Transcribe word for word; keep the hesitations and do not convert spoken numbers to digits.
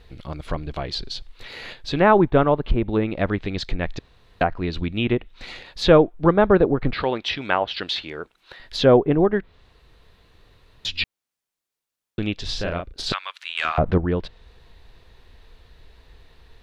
on the from devices. So now we've done all the cabling, everything is connected exactly as we need it. So remember that we're controlling two Malmstroms here. So in order to we need to set up some of the uh, the real